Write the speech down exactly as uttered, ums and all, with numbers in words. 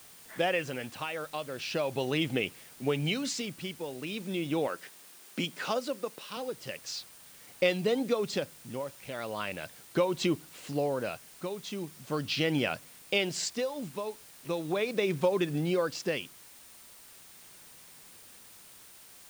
That is an entire other show, believe me. When you see people leave New York because of the politics and then go to North Carolina, go to Florida, go to Virginia, and still vote the way they voted in New York State,